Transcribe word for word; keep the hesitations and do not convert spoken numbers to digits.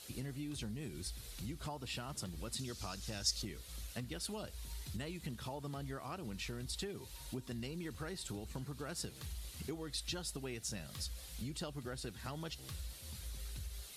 The interviews or news, you call the shots on what's in your podcast queue. And guess what? Now you can call them on your auto insurance too, with the Name Your Price tool from Progressive. It works just the way it sounds. You tell Progressive how much